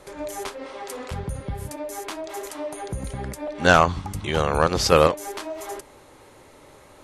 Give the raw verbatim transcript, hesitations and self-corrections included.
Now, you're going to run the setup.